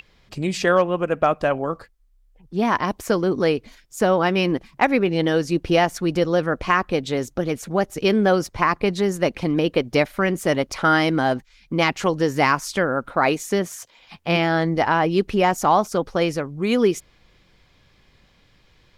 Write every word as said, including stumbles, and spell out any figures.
Can you share a little bit about that work? Yeah, absolutely. So, I mean, everybody knows U P S, we deliver packages, but it's what's in those packages that can make a difference at a time of natural disaster or crisis. And uh, U P S also plays a really